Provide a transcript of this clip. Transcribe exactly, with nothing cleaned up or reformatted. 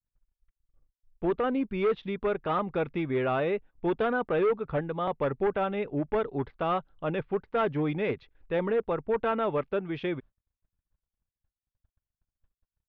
પોતાની પીએચડી પર કામ કરતી વેળાએ પોતાના પ્રયોગખંડમાં પરપોટાને ઉપર ઊઠતા અને ફૂટતા જોઈને જ તેમણે પરપોટાના વર્તન વિશે